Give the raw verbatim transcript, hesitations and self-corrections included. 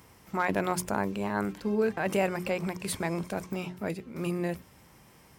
majd a nosztalgián túl a gyermekeiknek is megmutatni, hogy min nőtt